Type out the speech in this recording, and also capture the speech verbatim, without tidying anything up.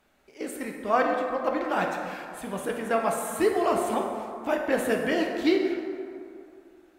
Escritório de contabilidade. Se você fizer uma simulação, vai perceber que